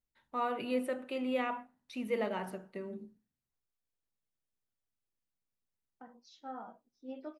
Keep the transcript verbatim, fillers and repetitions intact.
और ये सब के लिए आप चीजें लगा सकते हो। अच्छा, ये तो